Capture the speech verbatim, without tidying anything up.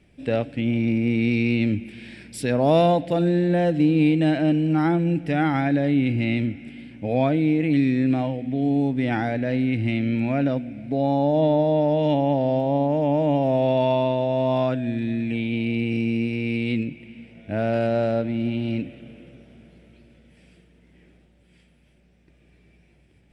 مستقيم صراط الذين أنعمت عليهم غير المغضوب عليهم ولا الضالين آمين.